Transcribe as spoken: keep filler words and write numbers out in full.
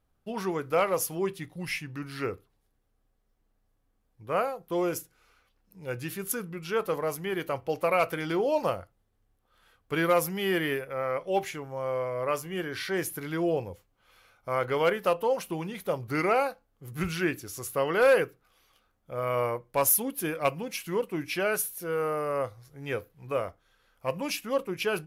обслуживать даже свой текущий бюджет. Да, то есть дефицит бюджета в размере там полтора триллиона при размере, э, общем э, размере шесть триллионов э, говорит о том, что у них там дыра в бюджете составляет э, по сути одну четвертую часть, э, нет, да, одну четвертую часть